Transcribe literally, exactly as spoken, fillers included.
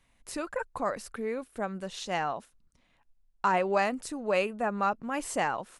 took a corkscrew from the shelf. I went to wake them up myself.